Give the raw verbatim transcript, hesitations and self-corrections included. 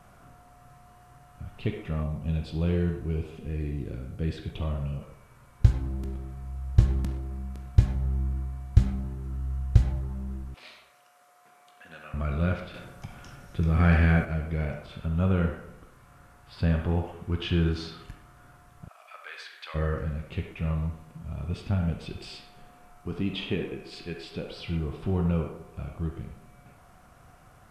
a kick drum, and it's layered with a uh, bass guitar note. And then on my left to the hi-hat, I've got another sample, which is a bass guitar and a kick drum. Uh, this time it's it's with each hit it's it steps through a four note uh, grouping.